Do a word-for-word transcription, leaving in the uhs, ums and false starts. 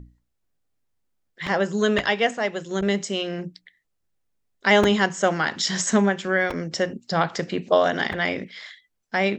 I was limit. I guess I was limiting. I only had so much, so much room to talk to people, and I, and I, I